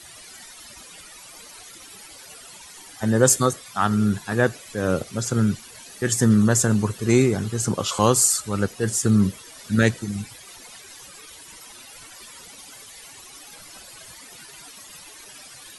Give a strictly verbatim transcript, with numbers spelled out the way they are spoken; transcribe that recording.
يعني رسم مثلاً عن حاجات آه، مثلا ترسم مثلا بورتريه، يعني ترسم اشخاص ولا بترسم اماكن؟